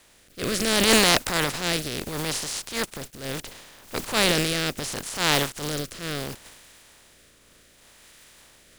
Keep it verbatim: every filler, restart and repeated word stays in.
It was not in that part of Highgate where Missus Steerforth lived, but quite on the opposite side of the little town.